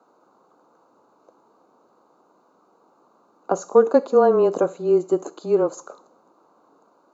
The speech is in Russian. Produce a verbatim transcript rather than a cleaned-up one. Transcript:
а сколько километров ездят в кировск